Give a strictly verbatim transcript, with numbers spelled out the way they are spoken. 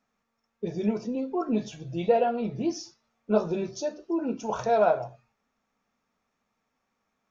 D nutni ur nettbeddil ara idis neɣ d nettat ur nettwexxir ara.